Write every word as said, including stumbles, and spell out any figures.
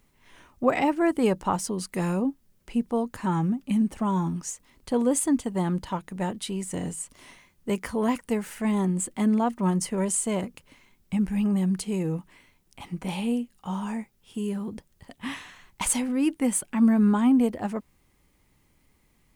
Wherever the apostles go, people come in throngs to listen to them talk about Jesus. They collect their friends and loved ones who are sick and bring them too, and they are healed. As I read this, I'm reminded of a